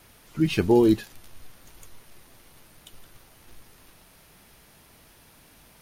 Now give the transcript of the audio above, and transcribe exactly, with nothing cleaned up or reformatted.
Dwi eisiau bwyd.